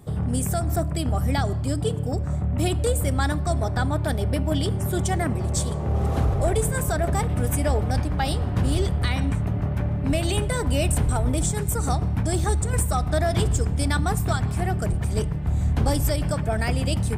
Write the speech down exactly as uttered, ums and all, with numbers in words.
Mission शक्ति महिला उद्योगी को भेटी सेमानक मतामत नेबे बोली सूचना मिली। ओडिशा सरकार कृषि उन्नति पाई bill and Melinda Gates foundation सह दुई हजार सतर चुक्तिनामा स्वाक्षर करथिले। वैषयिक प्रणाली रे